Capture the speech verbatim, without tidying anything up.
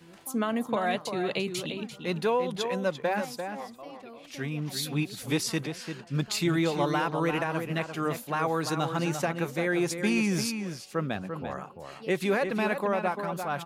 It's Manukora to a T. Indulge in the best, dream, sweet, viscid, material elaborated out of nectar of flowers and the honey sac of various bees from Manukora. If you head to manukora dot com slash